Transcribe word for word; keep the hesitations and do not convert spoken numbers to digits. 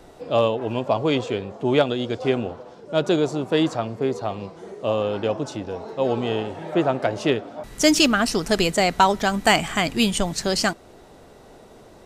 呃，我们反会选图样的一个贴膜，那这个是非常非常呃了不起的，那我们也非常感谢。蒸汽麻薯特别在包装袋和运送车上